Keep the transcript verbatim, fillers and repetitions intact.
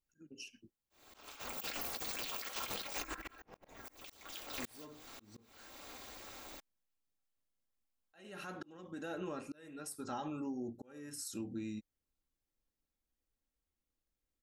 بالظبط بالظبط. اي حد مربي دقنه هتلاقي الناس بتعامله كويس وبي